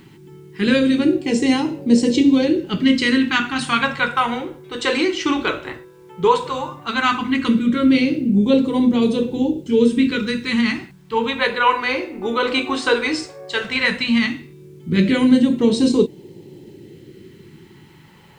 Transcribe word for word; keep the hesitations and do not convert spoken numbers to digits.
Hello everyone, कैसे हैं आप? मैं सचिन गोयल अपने चैनल पे आपका स्वागत करता हूं। तो चलिए शुरू करते हैं। दोस्तों, अगर आप अपने कंप्यूटर में गूगल क्रोम ब्राउजर को क्लोज भी कर देते हैं तो भी बैकग्राउंड में गूगल की कुछ सर्विस चलती रहती हैं। बैकग्राउंड में जो प्रोसेस होती